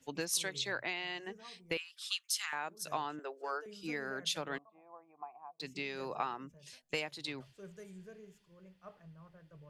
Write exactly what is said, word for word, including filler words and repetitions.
school district you're in, they keep tabs on the work your children do, or you might have to do, um, they have to do So if the user is scrolling up and not at the bottom